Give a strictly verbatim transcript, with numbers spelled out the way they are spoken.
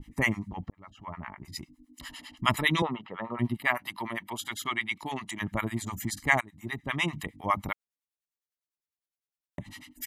tempo per la sua analisi. Ma tra i nomi che vengono indicati come possessori di conti nel paradiso fiscale direttamente o attraverso